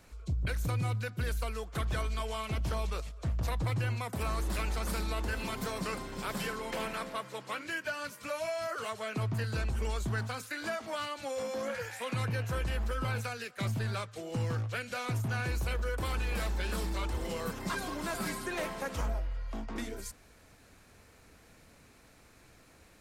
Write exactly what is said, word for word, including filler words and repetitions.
External the place, I look a girl, no wanna trouble. Top of them a floss, conscious cell of them a juggle. A beer woman a pop up on the dance floor. I wind up till them clothes wet and still them want more. So now get ready for rise and liquor still a pour. When dance nice, everybody have to out the door. As soon as we select a drop, beers.